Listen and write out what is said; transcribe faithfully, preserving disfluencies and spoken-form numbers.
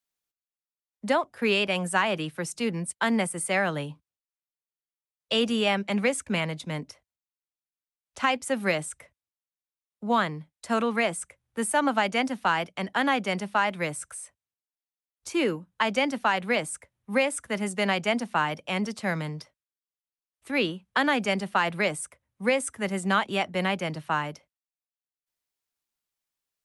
Don't create anxiety for students unnecessarily. A D M and risk management. Types of risk. one. Total risk, the sum of identified and unidentified risks. two. Identified risk, risk that has been identified and determined. three. Unidentified risk, risk that has not yet been identified.